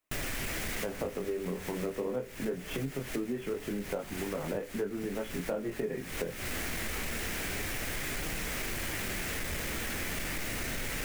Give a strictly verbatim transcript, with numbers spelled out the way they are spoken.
È stato membro fondatore del Centro Studi sulla Civiltà Comunale dell'Università di Firenze.